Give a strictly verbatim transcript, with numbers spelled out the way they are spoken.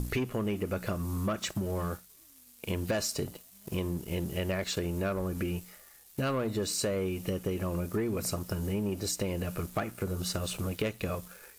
people need to become much more invested in, in, and actually not only be, not only just say that they don't agree with something, they need to stand up and fight for themselves from the get-go.